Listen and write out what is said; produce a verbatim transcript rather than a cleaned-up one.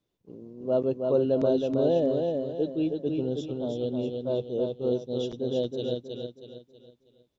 و به کل مجموعه بگویید بدون سونا، یعنی فتح ابراز نشده در جلسه.